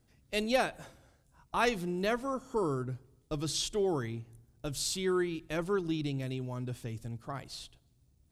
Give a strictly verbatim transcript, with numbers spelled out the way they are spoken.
And yet, I've never heard of a story of Siri ever leading anyone to faith in Christ.